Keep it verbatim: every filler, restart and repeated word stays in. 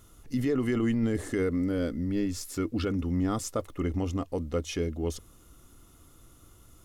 i wielu, wielu innych miejsc Urzędu Miasta, w których można oddać głos.